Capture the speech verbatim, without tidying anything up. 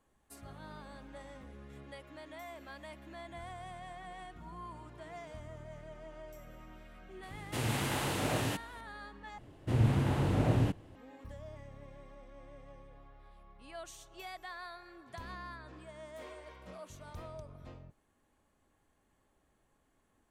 Svane, nek me nema, nek me ne bude. Nema me bude. Još jedan dan je prošao.